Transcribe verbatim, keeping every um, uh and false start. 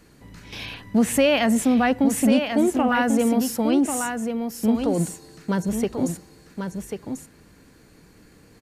Você, às vezes, não vai conseguir você, controlar, vai conseguir as emoções, controlar as emoções um todo, mas você, um todo. Mas você consegue.